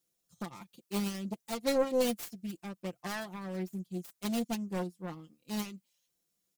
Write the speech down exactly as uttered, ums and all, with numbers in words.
clock, and everyone needs to be up at all hours in case anything goes wrong. And